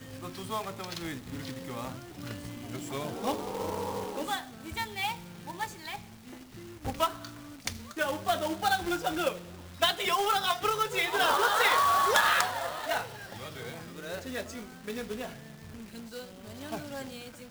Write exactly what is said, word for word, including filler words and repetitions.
너 도서관 갔다 와서 왜 이렇게 늦게 와? 늦었어? 어? 오빠 늦었네. 뭐 마실래? 오빠? 야 오빠 너 오빠라고 불렀어 방금. 나한테 여우라고 안 부른 거지 얘들아. 그렇지? 야! 왜 안 돼? 그래? 야 지금 몇 년도냐? 몇 년도? 몇 년도라니 지금